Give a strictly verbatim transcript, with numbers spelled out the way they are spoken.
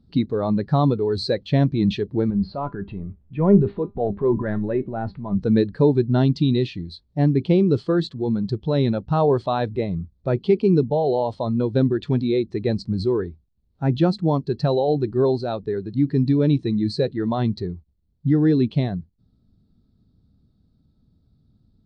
Keeper on the Commodores' S E C Championship women's soccer team, joined the football program late last month amid COVID nineteen issues and became the first woman to play in a Power five game by kicking the ball off on November twenty-eighth against Missouri. "I just want to tell all the girls out there that you can do anything you set your mind to. You really can."